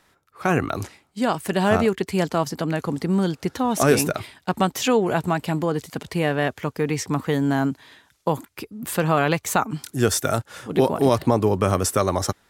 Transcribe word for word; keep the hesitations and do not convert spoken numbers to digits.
skärmen. Ja, för det här ja. har vi gjort ett helt avsnitt om när det kommer till multitasking. Ja, just det. Att man tror att man kan både titta på tv, plocka ur diskmaskinen och förhöra läxan. Just det. Och, det och, och att man då behöver ställa massa